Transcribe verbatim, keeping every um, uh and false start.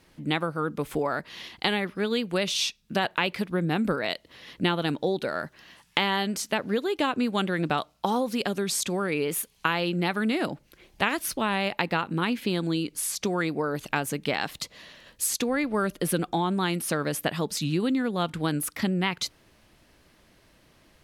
never heard before. And I really wish that I could remember it now that I'm older. And that really got me wondering about all the other stories I never knew. That's why I got my family Storyworth as a gift. Storyworth is an online service that helps you and your loved ones connect